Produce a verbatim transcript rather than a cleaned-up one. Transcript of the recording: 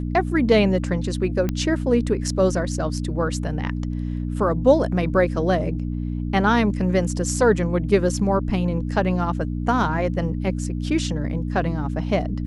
Every day in the trenches we go cheerfully to expose ourselves to worse than that. For a bullet may break a leg, and I am convinced a surgeon would give us more pain in cutting off a thigh than an executioner in cutting off a head.